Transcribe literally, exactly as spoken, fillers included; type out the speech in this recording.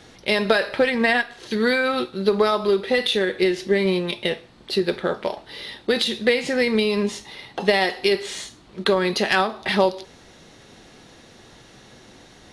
And but putting that through the well blue picture is bringing it to the purple, which basically means that it's going to out help